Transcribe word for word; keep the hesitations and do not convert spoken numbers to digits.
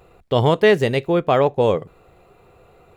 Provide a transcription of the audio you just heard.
তহঁতে যেনেকৈ পাৰ কৰ